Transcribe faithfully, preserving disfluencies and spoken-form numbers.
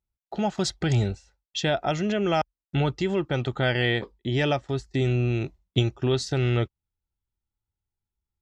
cum a fost prins. Și ajungem la motivul pentru care el a fost in, inclus în